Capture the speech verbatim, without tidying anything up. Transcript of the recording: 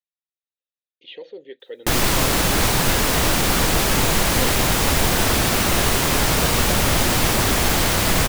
Ich hoffe, wir können...